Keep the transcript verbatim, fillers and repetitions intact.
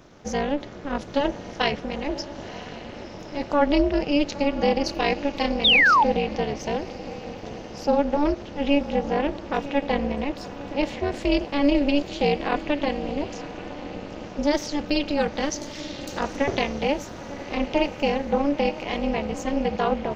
result after five minutes. According to each kit, there is five to ten minutes to read the result. So don't read result after ten minutes. If you feel any weak shade after ten minutes, just repeat your test after ten days and take care. Don't take any medicine without doctor.